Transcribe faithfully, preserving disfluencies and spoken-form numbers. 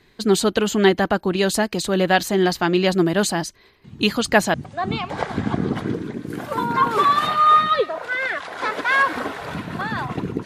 nosotros una etapa curiosa que suele darse en las familias numerosas. Hijos casados.